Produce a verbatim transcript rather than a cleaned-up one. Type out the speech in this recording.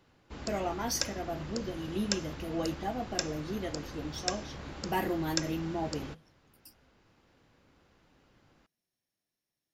Però la màscara barbuda i lívida que guaitava per la gira dels llençols va romandre immòbil.